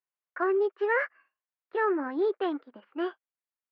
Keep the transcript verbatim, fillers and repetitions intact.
こんにちは。今日もいい天気ですね。